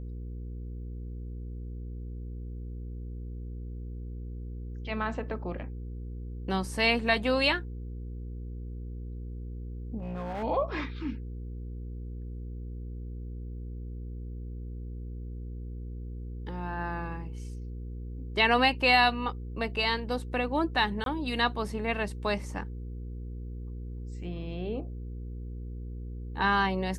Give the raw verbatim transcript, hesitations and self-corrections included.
¿Qué más se te ocurre? No sé, ¿es la lluvia? No. Ay, ya no me queda, ma- me quedan dos preguntas, ¿no? Y una posible respuesta. Sí. Ay, no es